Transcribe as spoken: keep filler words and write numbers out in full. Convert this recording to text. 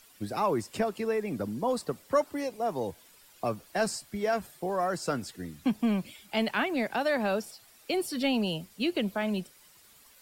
who's always calculating the most appropriate level of S P F for our sunscreen. And I'm your other host, Insta Jamie. You can find me